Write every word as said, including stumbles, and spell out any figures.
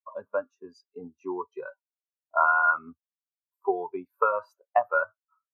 Adventures in Georgia um, for the first ever